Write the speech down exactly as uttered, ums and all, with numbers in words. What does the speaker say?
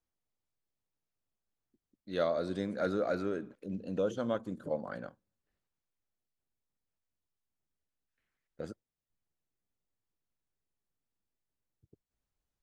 Ja, also den, also, also in, in Deutschland mag den kaum einer. Das,